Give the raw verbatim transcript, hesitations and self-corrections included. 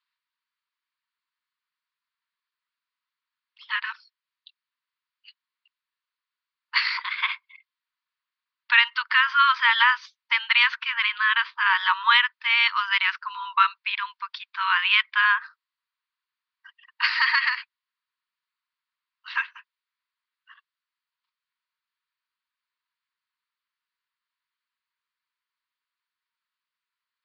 Claro. Pero en tu caso, o sea, ¿las tendrías que drenar hasta la muerte o serías como un vampiro un poquito a dieta?